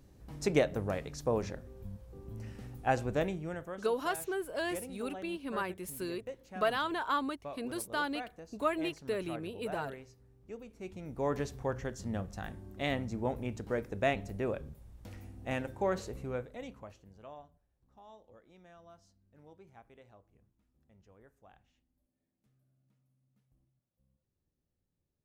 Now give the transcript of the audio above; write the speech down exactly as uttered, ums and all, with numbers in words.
to get the right exposure. As with any universal Gohas maz as European himayati sud banavna amit Hindustanik godnik talimi idare. You'll be taking gorgeous portraits in no time, and you won't need to break the bank to do it. And of course, if you have any questions at all, call or email us and we'll be happy to help you. Enjoy your flash.